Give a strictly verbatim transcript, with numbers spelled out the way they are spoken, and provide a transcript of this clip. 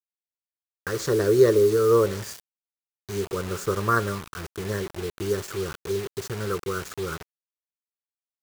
a ella la vida le dio dones, y cuando su hermano al final le pide ayuda, él, ella no lo puede ayudar.